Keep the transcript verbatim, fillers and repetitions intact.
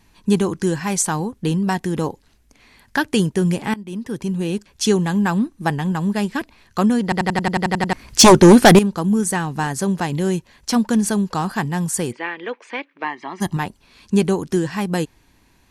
nhiệt độ từ hai mươi sáu đến ba mươi tư độ. Các tỉnh từ Nghệ An đến Thừa Thiên Huế, chiều nắng nóng và nắng nóng gay gắt, có nơi đặc, đặc, đặc, đặc, đặc, đặc, đặc. Chiều tối và đêm có mưa rào và dông vài nơi, trong cơn dông có khả năng xảy ra lốc sét và gió giật mạnh, nhiệt độ từ hai mươi bảy